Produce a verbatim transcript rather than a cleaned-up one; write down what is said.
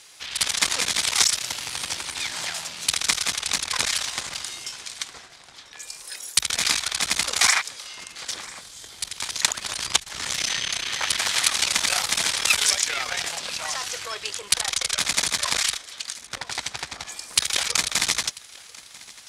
Beacon planted.